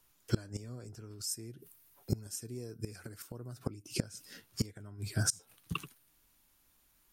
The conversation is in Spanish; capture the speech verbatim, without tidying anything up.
planeó introducir una serie de reformas políticas y económicas.